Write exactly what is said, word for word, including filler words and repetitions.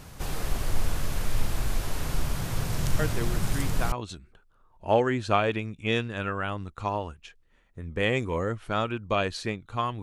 There were three thousand, all residing in and around the college. In Bangor, founded by Saint Comgall,